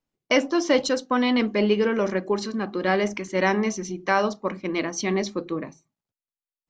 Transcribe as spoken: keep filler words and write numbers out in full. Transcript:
Estos hechos ponen en peligro los recursos naturales que serán necesitados por generaciones futuras.